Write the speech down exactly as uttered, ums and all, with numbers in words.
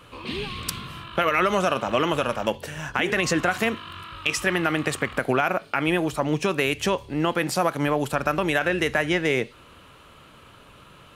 Pero bueno, lo hemos derrotado, lo hemos derrotado. Ahí tenéis el traje. Es tremendamente espectacular. A mí me gusta mucho. De hecho, no pensaba que me iba a gustar tanto. Mirad el detalle de...